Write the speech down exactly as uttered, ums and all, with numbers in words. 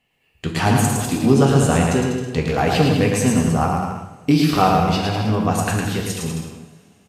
Du kannst auf die Ursache-Seite der Gleichung wechseln und sagen, ich frage mich einfach nur, was kann ich jetzt tun?